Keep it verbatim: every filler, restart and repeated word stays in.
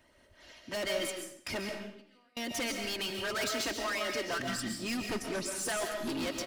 that is community-oriented, meaning relationship-oriented, not just you for yourself, idiot.